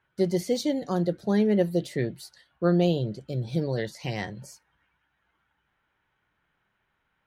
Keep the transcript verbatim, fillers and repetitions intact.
The decision on deployment of the troops remained in Himmler's hands.